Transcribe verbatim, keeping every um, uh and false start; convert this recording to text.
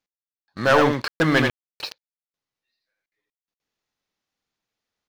Mewn pum munud.